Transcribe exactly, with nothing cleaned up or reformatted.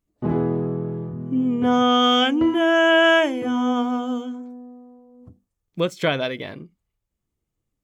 Let's try that again.